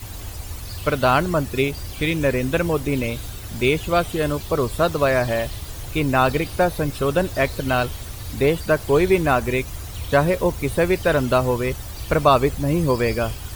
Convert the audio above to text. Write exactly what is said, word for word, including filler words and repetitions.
ਪ੍ਰਧਾਨ ਮੰਤਰੀ ਸ਼੍ਰੀ ਨਰਿੰਦਰ ਮੋਦੀ ਨੇ ਦੇਸ਼ਵਾਸੀਆਂ ਨੂੰ ਭਰੋਸਾ ਦਿਵਾਇਆ ਹੈ ਕਿ ਨਾਗਰਿਕਤਾ ਸੰਸ਼ੋਧਨ ਐਕਟ ਨਾਲ ਦੇਸ਼ ਦਾ ਕੋਈ ਵੀ ਨਾਗਰਿਕ, ਚਾਹੇ ਉਹ ਕਿਸੇ ਵੀ ਧਰਮ ਦਾ ਹੋਵੇ, ਪ੍ਰਭਾਵਿਤ ਨਹੀਂ ਹੋਵੇਗਾ।